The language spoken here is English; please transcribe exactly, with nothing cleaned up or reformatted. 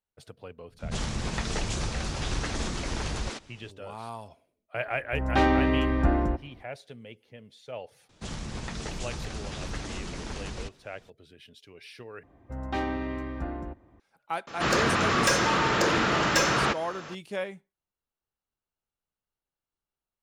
to play both tactics. He just does. Wow. I, I, I, I mean, he has to make himself flexible enough to be able to play both tackle positions to assure it. I, I guess starter D K.